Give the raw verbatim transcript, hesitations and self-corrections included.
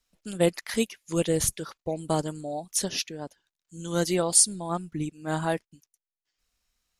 Im Zweiten Weltkrieg wurde es durch Bombardement zerstört, nur die Außenmauern blieben erhalten.